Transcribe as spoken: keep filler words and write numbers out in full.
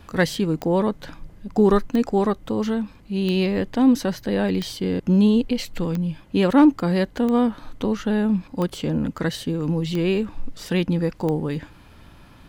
красивый город, курортный город тоже. И там состоялись Дни Эстонии. И в рамках этого тоже очень красивый музей средневековый.